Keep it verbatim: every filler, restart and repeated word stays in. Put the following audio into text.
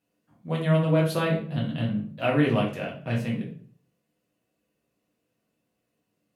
when you're on the website, and and I really like that. I think